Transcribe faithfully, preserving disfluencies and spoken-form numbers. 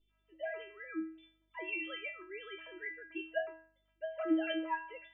the dining room. I usually am really hungry for pizza, but sometimes I have to